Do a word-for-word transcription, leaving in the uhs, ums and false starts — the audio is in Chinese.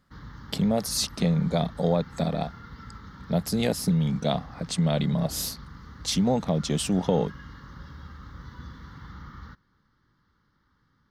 期末試験が終わったら夏休みが始まります。期末考结束后，